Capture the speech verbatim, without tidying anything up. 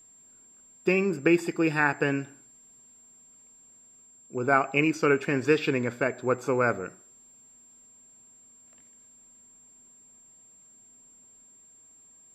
things basically happen without any sort of transitioning effect whatsoever.